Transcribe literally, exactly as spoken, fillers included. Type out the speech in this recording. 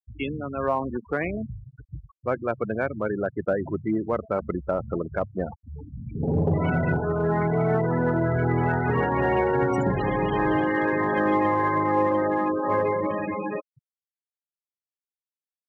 in and around Ukraine. Baiklah pendengar, marilah kita ikuti warta berita selengkapnya.